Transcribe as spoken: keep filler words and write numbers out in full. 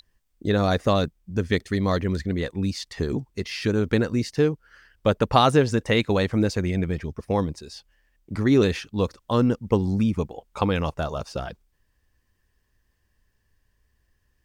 You know, I thought the victory margin was going to be at least two. It should have been at least two. But the positives that take away from this are the individual performances. Grealish looked unbelievable coming in off that left side.